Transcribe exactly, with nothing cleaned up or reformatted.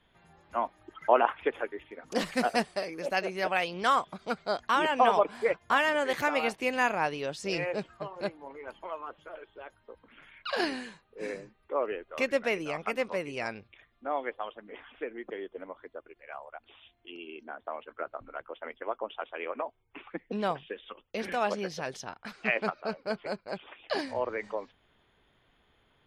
No. Hola, ¿qué tal, Cristina? Te estás diciendo por ahí, no, ahora no, no ahora no, déjame estaba... que esté en la radio, sí. Eso mismo, mira, eso va a pasar, exacto. Eh, todo bien, todo ¿Qué bien, te pedían? ¿Qué te pedían? No, que estamos en servicio y tenemos gente a primera hora. Y nada, estamos emplatando una cosa. Me dice, ¿va con salsa? Digo, no. No, es eso. Esto va pues sin eso. salsa. Exactamente, sí. Orden con